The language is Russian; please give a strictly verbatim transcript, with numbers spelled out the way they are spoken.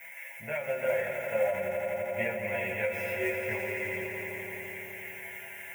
Да-да-да, это бедная версия теории.